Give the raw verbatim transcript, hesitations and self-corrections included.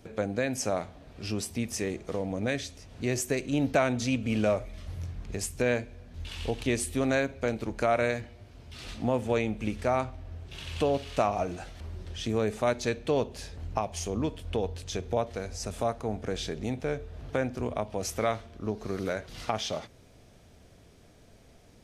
Independența justiției românești este intangibilă. Este o chestiune pentru care mă voi implica total și voi face tot, absolut tot ce poate să facă un președinte pentru a păstra lucrurile așa.